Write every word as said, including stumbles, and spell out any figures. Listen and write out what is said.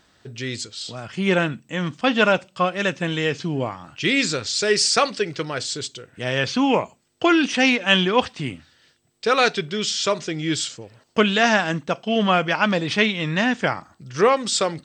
Jesus. وأخيرا انفجرت قائلة ليسوع. Jesus, say something to my sister. يا يسوع قل شيئا لأختي. Tell her to do something useful. قل لها أن تقوم بعمل شيء نافع. Drum some